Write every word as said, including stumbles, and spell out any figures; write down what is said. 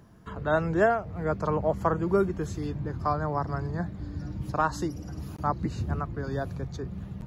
Dan dia nggak terlalu over juga gitu sih, dekalnya warnanya serasi, rapih, enak dilihat, kece.